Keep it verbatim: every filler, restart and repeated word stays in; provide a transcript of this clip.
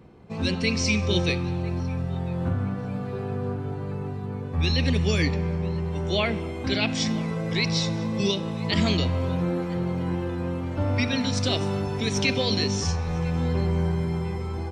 When things seem perfect. We live in a world of war, corruption, rich, poor, and hunger. People do stuff to escape all this.